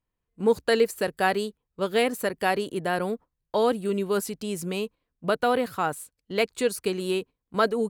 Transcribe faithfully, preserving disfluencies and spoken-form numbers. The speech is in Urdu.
مختلف سرکاری و غیر سرکاری اداروں اور یونیورسٹیز میں بطور خاص لیکچرز کے لیے مدعو